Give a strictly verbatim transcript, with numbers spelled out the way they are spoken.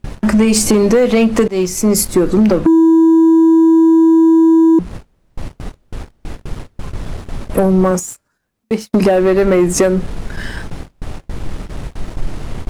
Şarkı değiştiğinde renk de değişsin istiyordum da olmaz. beş milyar veremeyiz canım.